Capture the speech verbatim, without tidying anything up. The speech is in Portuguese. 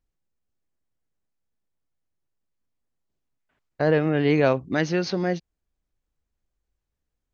Caramba, legal. Mas eu sou mais